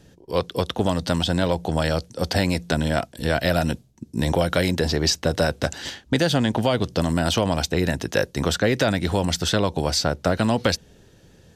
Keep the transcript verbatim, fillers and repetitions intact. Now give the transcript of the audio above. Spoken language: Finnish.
oot, oot kuvannut tämmöisen elokuvan ja oot, oot hengittänyt ja, ja elänyt niin kuin aika intensiivisesti tätä, että miten se on niin kuin vaikuttanut meidän suomalaisten identiteettiin, koska itse ainakin huomasi tuossa elokuvassa, että aika nopeasti